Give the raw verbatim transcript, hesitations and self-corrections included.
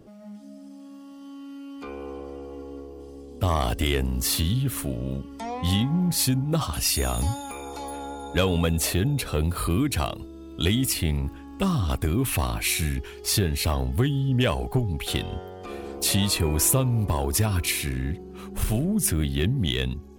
大典祈福，迎新纳祥，让我们虔诚合掌，礼请大德法师献上微妙供品，祈求三宝加持，福泽延绵，